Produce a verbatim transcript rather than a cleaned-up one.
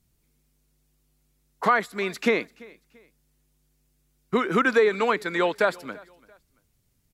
Christ means king. Who, who did they anoint in the Old Testament?